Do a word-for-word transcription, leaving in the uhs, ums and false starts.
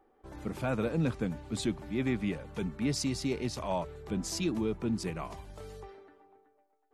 Vir verdere inligting besoek w w w punt b c c s a punt co punt z a.